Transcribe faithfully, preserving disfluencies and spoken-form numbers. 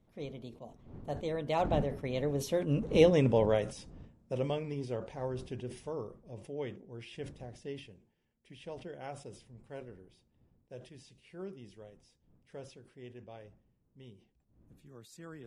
created equal, that they are endowed by their Creator with certain alienable rights, that among these are powers to defer, avoid, or shift taxation, to shelter assets from creditors, that to secure these rights, trusts are created by me. If you are serious